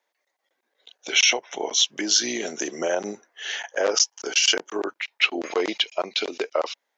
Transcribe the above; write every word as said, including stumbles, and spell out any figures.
The shop was busy and the man asked the shepherd to wait until the afternoon.